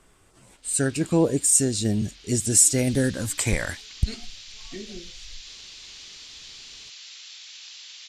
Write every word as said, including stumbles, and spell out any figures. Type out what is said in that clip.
Surgical excision is the standard of care.